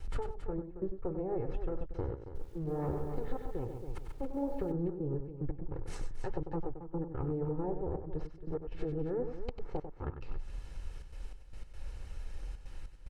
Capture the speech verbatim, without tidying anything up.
Footprints used for various purposes. More interesting, it moves during meetings in banquets. At the top of the on the arrival of distributors, et cetera.